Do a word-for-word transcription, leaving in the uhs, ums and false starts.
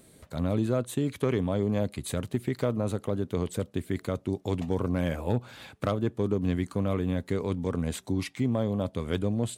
kanalizácií, ktorí majú nejaký certifikát. Na základe toho certifikátu odborného pravdepodobne vykonali nejaké odborné skúšky, majú na to vedomosti